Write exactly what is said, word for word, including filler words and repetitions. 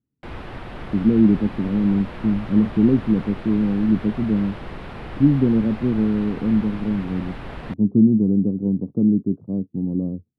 Donc là, il est passé vraiment mainstream. Alors que là, il, a passé, il est passé dans, plus dans les rappeurs euh, underground, on va dire. Ils sont connus dans l'underground, genre comme les Ketra à ce moment-là.